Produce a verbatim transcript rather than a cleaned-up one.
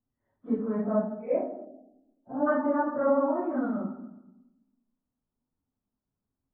Que começou a quê? Ah, tem a prova amanhã.